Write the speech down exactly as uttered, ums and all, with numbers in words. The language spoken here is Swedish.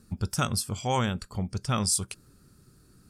kompetens. För har jag inte kompetens så